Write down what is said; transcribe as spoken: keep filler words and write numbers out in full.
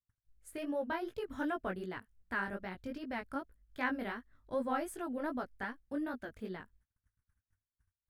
ସେ ମୋବାଇଲଟି ଭଲ ପଡ଼ିଲା, ତା'ର ବ୍ୟାଟେରୀ ବ୍ୟାକଅପ୍, କ୍ୟାମେରା ଓ ଭଏସ୍‌ର ଗୁଣବତ୍ତା ଉନ୍ନତ ଥିଲା ।